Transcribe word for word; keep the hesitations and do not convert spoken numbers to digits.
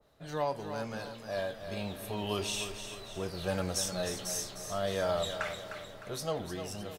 I draw the limit at being foolish with venomous snakes. I, uh, there's no reason to